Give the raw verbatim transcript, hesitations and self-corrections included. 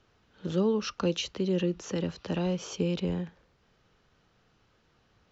золушка и четыре рыцаря вторая серия